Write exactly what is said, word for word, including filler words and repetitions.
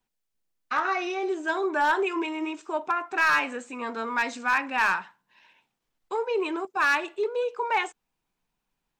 Aí eles andando e o menininho ficou pra trás, assim, andando mais devagar. O menino vai e me começa